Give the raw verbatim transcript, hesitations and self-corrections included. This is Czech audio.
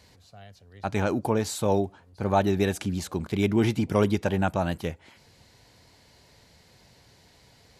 A tyhle úkoly jsou provádět vědecký výzkum, který je důležitý pro lidi tady na planetě.